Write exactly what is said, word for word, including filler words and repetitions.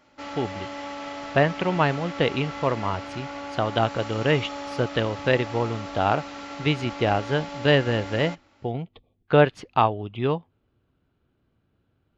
public. Pentru mai multe informații sau dacă dorești să te oferi voluntar, vizitează w w w punct cărți audio